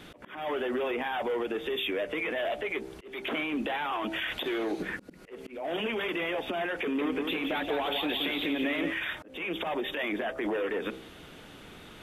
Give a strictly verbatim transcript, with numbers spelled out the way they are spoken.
power they really have over this issue. I think it, I think it, if it came down to if the only way Daniel Snyder can move the team back to Washington is changing the name, the team's probably staying exactly where it is.